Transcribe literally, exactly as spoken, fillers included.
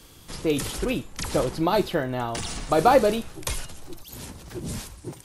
stage three. So it's my turn now. Bye bye, buddy.